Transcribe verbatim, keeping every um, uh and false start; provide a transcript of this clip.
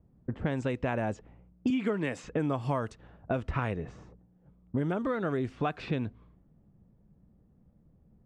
or translate that as eagerness in the heart of Titus. Remember in a reflection